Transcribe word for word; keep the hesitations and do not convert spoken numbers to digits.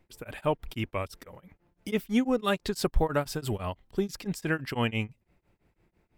that help keep us going. If you would like to support us as well, please consider joining